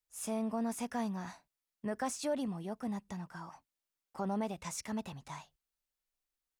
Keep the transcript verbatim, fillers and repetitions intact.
戦後の世界が昔よりも良くなったのかをこの目で確かめてみたい。